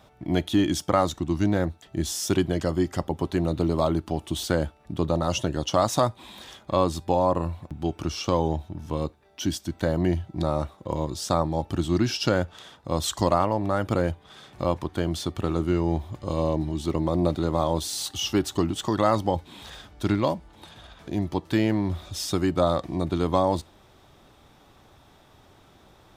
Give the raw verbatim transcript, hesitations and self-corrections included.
nekje iz prazgodovine, iz srednjega veka, pa potem nadaljevali pot vse do današnjega časa. Zbor bo prišel v čisti temi na samo prizorišče s koralom najprej, potem se prelevil oziroma nadaljeval s švedsko ljudsko glasbo Trilo in potem seveda nadaljeval